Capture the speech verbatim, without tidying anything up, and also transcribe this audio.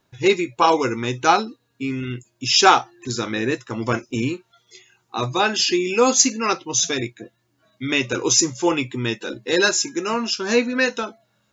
heavy power metal עם אישה כזמרת, כמובן היא, אבל שהיא לא סגנון אטמוספריק מטל או סימפוניק מטל, אלא סגנון של heavy metal.